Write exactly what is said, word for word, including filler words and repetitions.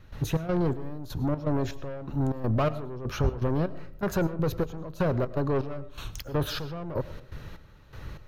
Potencjalnie więc może mieć to bardzo duże przełożenie na ceny ubezpieczeń O C, dlatego że rozszerzamy